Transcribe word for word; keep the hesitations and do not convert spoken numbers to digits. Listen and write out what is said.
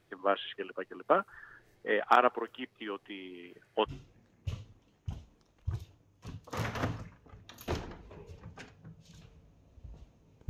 και βάσεις κλπ. κλπ. Ε, άρα προκύπτει ότι... ότι